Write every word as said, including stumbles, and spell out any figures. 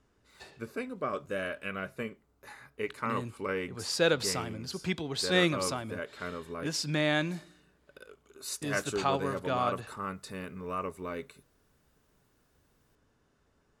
The thing about that, and I think it kind man, of plagues. It was said of Simon. This is what people were saying of Simon. That kind of like this man stature is the power where they have of God. A lot of content and a lot of like